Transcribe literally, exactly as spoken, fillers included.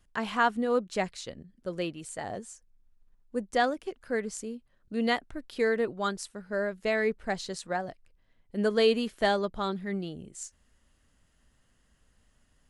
"I have no objection," the lady says. With delicate courtesy, Lunete procured at once for her a very precious relic, and the lady fell upon her knees.